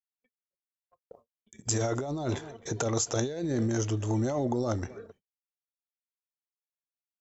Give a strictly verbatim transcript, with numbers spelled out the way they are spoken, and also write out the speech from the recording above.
Диагональ – это расстояние между двумя углами.